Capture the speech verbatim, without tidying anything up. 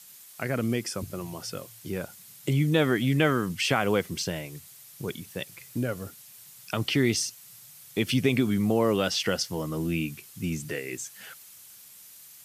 I got to make something of myself. Yeah. And you've never, you've never shied away from saying what you think. Never. I'm curious if you think it would be more or less stressful in the league these days.